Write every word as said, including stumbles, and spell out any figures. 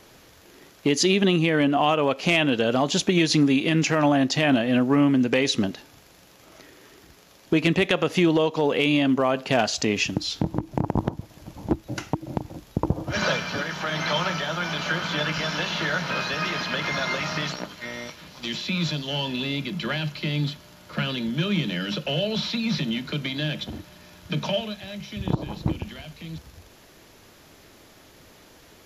It's evening here in Ottawa, Canada, and I'll just be using the internal antenna in a room in the basement. We can pick up a few local A M broadcast stations. Midnight, Terry Francona gathering the troops yet again this year. Those Indians making that late season. Your season-long league at DraftKings, crowning millionaires all season. You could be next. The call to action is this. Go to DraftKings.